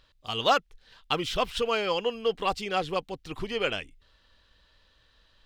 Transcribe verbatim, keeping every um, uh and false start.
আলবাৎ! আমি সবসময় অনন্য প্রাচীন আসবাবপত্র খুঁজে বেড়াই।